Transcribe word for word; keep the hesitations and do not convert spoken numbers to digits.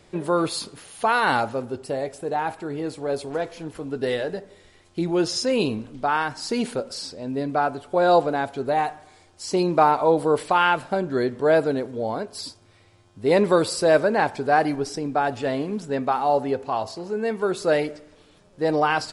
in verse five of the text that after his resurrection from the dead, he was seen by Cephas, and then by the twelve, and after that, seen by over five hundred brethren at once. Then verse seven, after that he was seen by James, then by all the apostles. And then verse eight, then last